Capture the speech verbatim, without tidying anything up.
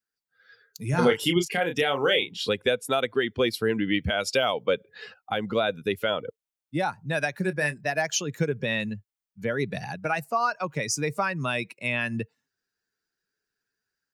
Yeah. And like he was kind of downrange. Like that's not a great place for him to be passed out, but I'm glad that they found him. Yeah, no, that could have been, that actually could have been very bad. But I thought, okay, so they find Mike and